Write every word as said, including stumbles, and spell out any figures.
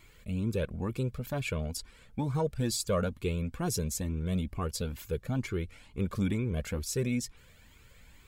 aimed at working professionals, will help his startup gain presence in many parts of the country, including metro cities,